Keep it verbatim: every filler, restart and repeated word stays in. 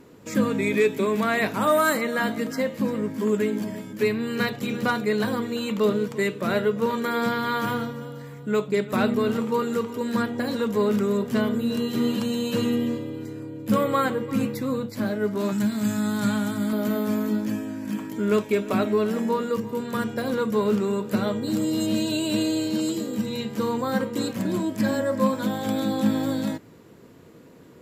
শরীরে তোমায় হাওয়ায় লাগছে ফুরফুরে, প্রেম নাকি পাগলামি বলতে পারবো না। লোকে পাগল বলুক মাতাল বলুক, আমি তোমার পিছু ছাড়বো না। লোকে পাগল বলুক মাতাল বলুক, আমি তোমার পিছু ছাড়বো না।